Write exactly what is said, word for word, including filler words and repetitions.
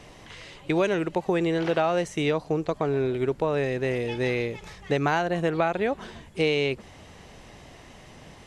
Y bueno, el Grupo Juvenil El Dorado decidió, junto con el grupo de, de, de, de madres del barrio, eh,